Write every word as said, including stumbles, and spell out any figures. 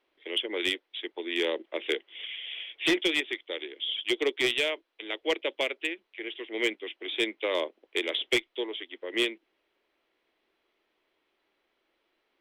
que no sea Madrid, se podía hacer. ciento diez hectáreas. Yo creo que ya en la cuarta parte, que en estos momentos presenta el aspecto, los equipamientos,